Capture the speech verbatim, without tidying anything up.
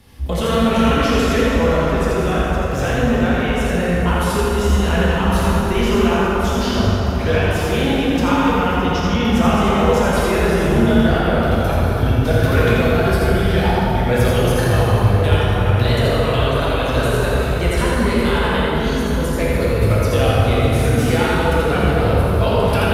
Und so haben wir schon angeschlossen, oder kurz gesagt, seine Medaille ist eine absolut, ist in einem absolut desolaten Zustand. Bereits wenige Tage nach den Spielen sah sie aus, als wäre sie hundert Jahre alt. Da könnte man alles Mögliche haben, wie bei so Ausgrabungen. Ja, Blätter oder was. Das ist das. Jetzt hatten wir gerade einen riesen Respekt vor den Franzosen. Ja, in fünf Jahren wurde dann aufgebaut. Dann